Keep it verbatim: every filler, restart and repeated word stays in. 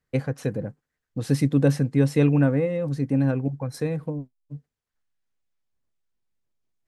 etcétera. No sé si tú te has sentido así alguna vez o si tienes algún consejo.